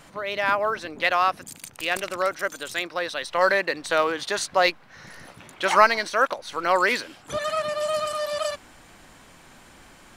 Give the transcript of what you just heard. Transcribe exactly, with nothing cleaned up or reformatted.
for eight hours and get off at the end of the road trip at the same place I started. And so it was just like, just running in circles for no reason.